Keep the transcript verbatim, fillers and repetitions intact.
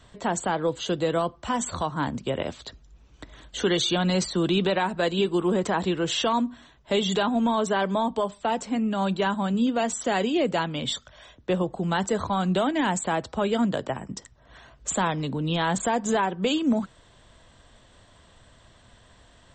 تصرف شده را پس خواهند گرفت. شورشیان سوری به رهبری گروه تحریر الشام هجدهم آذر ماه با فتح ناگهانی و سریع دمشق به حکومت خاندان اسد پایان دادند. سرنگونی اسد ضربه‌ای مهم